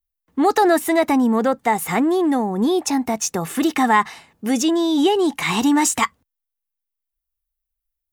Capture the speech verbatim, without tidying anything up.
元の姿に戻ったさんにんのお兄ちゃんたちとフリカは無事に家に帰りました。